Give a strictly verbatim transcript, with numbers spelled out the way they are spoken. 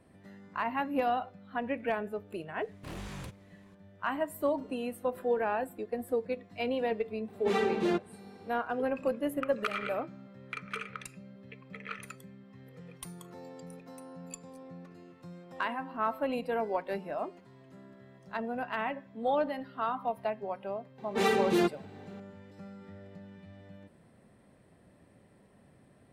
I have here one hundred grams of peanut. I have soaked these for four hours. You can soak it anywhere between four to eight hours. Now I'm going to put this in the blender. I have half a liter of water here. I'm going to add more than half of that water for my first dough.